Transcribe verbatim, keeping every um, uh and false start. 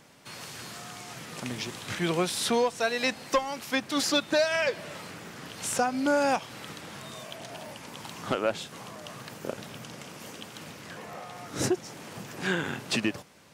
Ah, mais j'ai plus de ressources. Allez, les tanks, fais tout sauter. Ça meurt. Oh la vache. Tu détruis.